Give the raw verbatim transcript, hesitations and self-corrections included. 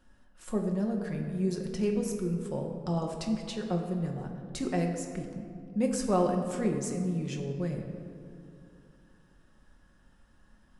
For vanilla cream, use a tablespoonful of tincture of vanilla, two eggs beaten. Mix well and freeze in the usual way.